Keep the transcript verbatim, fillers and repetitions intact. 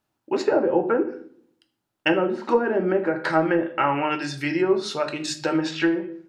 Once you have it open, and I'll just go ahead and make a comment on one of these videos so I can just demonstrate